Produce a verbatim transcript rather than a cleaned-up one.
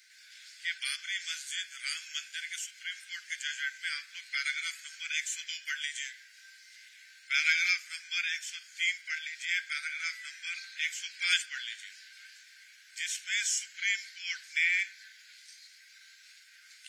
कि बाबरी मस्जिद, राम मंदिर के सुप्रीम कोर्ट के जजमेंट में आप लोग पैराग्राफ नंबर एक सौ दो पढ़ लीजिए, पैराग्राफ नंबर एक सौ तीन पढ़ लीजिए, पैराग्राफ नंबर एक सौ पाँच पढ़ लीजिए, जिसमें सुप्रीम कोर्ट ने